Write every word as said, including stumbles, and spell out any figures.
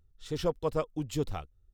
সে সব কথা ঊহ্য থাক